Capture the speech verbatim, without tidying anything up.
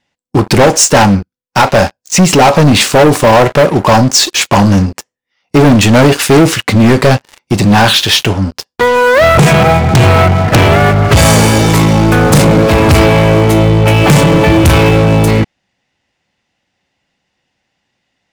Und trotzdem, eben, sein Leben ist voll Farben und ganz spannend. Ich wünsche euch viel Vergnügen in der nächsten Stunde.